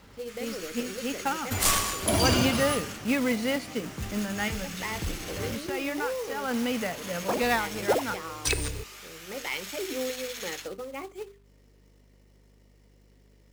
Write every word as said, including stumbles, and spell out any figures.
He, he, he comes. What do you do? You resist him in the name of Jesus. You say, you're not selling me that devil. Get out here. I'm not. Mấy bạn thấy vui nhưng mà tụi con gái thích.